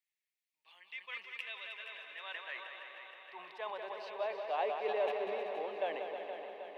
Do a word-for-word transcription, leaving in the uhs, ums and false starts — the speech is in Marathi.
भांडी पण धुतल्याबद्दल धन्यवाद ताई. तुमच्या मदतीशिवाय काय केले असते मी कोण जाणे.